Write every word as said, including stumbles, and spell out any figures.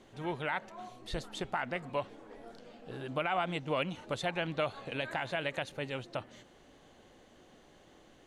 dwóch lat przez przypadek, bo bolała mnie dłoń. Poszedłem do lekarza, lekarz powiedział, że to